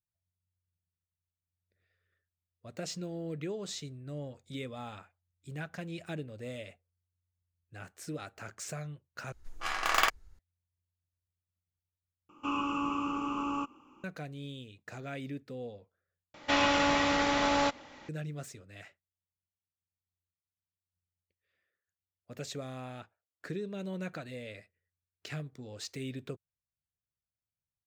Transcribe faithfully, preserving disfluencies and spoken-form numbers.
私の両親の家は田舎にあるので、夏はたくさんか、中に蚊がいると、なりますよね。私は車の中でキャンプをしていると